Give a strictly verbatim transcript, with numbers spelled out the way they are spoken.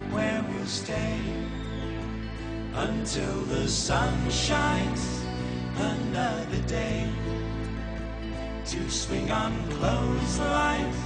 where we'll stay until the sun shines another day to swing on clotheslines.